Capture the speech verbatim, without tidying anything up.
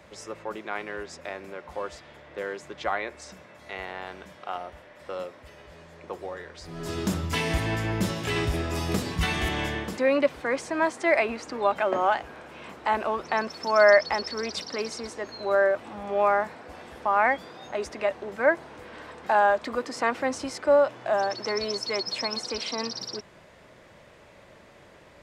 There's the forty-niners, and of course there's the Giants and uh, the the Warriors. During the first semester, I used to walk a lot, and and for and to reach places that were more far, I used to get Uber. Uh, to go to San Francisco, uh, there is the train station.